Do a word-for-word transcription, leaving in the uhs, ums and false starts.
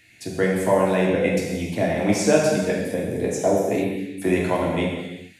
to bring foreign labour into the U K. And we certainly don't think that it's healthy for the economy